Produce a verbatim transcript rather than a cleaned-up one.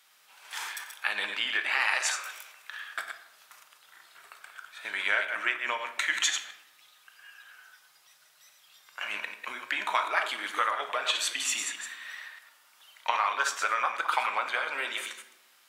And indeed it has. There we go, written on coot. I mean, we've been quite lucky. We've got a whole bunch of species on our list that are not the common ones. We haven't really